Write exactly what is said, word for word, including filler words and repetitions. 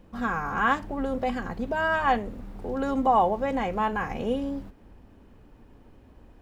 หากูลืมไปหาที่บ้านกูลืมบอกว่าไปไหนมาไหน